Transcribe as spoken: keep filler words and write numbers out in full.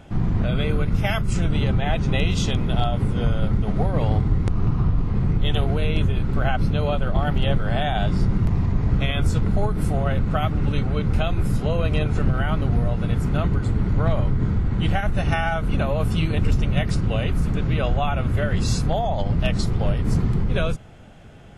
Uh, they would capture the imagination of the, the world in a way that perhaps no other army ever has, and support for it probably would come flowing in from around the world, and its numbers would grow. You'd have to have, you know, a few interesting exploits. There'd be a lot of very small exploits, you know.